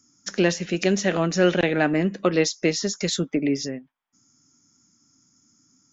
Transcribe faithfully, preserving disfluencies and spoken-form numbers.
Es classifiquen segons el reglament o les peces que s'utilitzen.